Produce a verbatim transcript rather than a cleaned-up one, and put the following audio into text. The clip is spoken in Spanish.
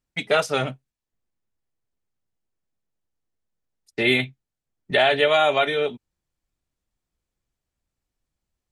Mi casa, sí, ya lleva varios,